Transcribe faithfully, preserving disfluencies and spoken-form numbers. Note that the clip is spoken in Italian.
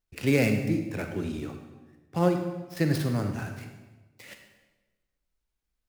I clienti, tra cui io, poi se ne sono andati.